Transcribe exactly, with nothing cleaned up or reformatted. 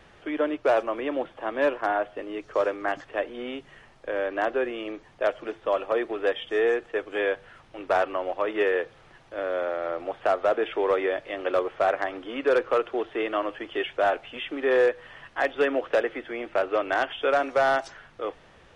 تو ایران یک برنامه مستمر هست، یعنی یک کار مقطعی نداریم. در طول سالهای گذشته طبق اون برنامه‌های مصوب شورای انقلاب فرهنگی داره کار توسعه نانو توی کشور پیش میره. اجزای مختلفی توی این فضا نقش دارن و